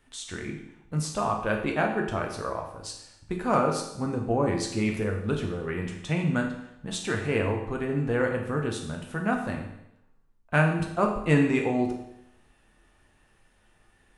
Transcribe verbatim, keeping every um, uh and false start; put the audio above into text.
Street and stopped at the advertiser office, because when the boys gave their literary entertainment, Mister Hale put in their advertisement for nothing. And up in the old